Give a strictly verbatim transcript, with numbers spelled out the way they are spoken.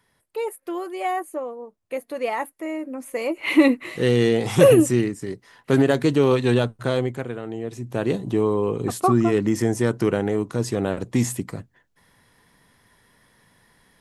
¿Qué estudias o qué estudiaste? No sé. Eh, sí, sí. Pues mira que yo, yo ya acabé mi carrera universitaria. Yo ¿A poco? estudié licenciatura en educación artística.